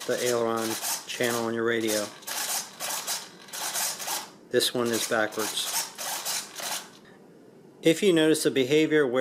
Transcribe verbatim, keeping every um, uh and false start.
the aileron channel on your radio. This one is backwards. If you notice a behavior where